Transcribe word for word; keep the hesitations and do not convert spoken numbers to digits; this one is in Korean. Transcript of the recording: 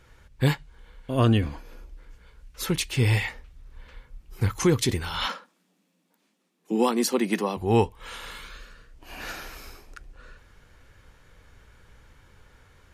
에? 아니요. 솔직히 나 구역질이 나. 우환이 설이기도 하고